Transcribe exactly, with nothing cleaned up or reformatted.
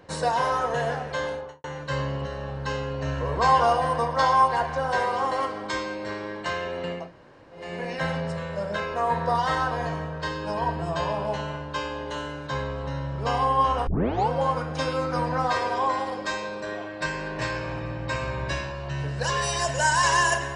Sorry for all of the wrong I've done. I meant to hurt nobody, no, no. Lord, I don't want to do no wrong.